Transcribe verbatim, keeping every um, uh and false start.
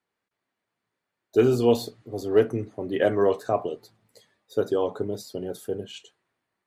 "This was was written on the emerald tablet," said the alchemist when he had finished.